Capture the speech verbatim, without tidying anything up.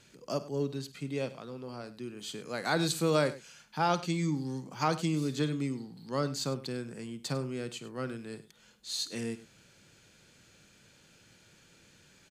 upload this P D F. I don't know how to do this shit. Like, I just feel like, how can you how can you legitimately run something and you telling me that you're running it and